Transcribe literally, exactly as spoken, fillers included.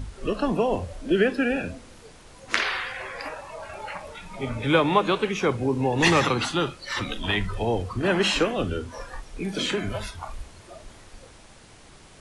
Låt han vara. Du vet hur det är. Glöm att jag tycker köra bål med honom när jag har tagit slut. Lägg av. Kom igen, vi kör nu. Det är inte tjuv alltså.